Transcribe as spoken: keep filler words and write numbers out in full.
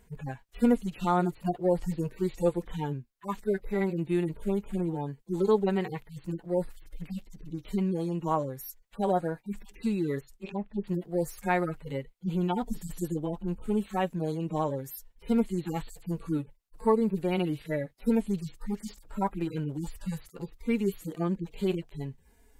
Okay. Timothy Chalamet's net worth has increased over time. After appearing in Dune in twenty twenty-one, the Little Women actor's net worth was projected to be ten million dollars. However, after two years, the actor's net worth skyrocketed, and he now possesses a whopping twenty-five million dollars. Timothy's assets include, according to Vanity Fair, Timothy just purchased property on the West Coast that was previously owned by Kate Upton.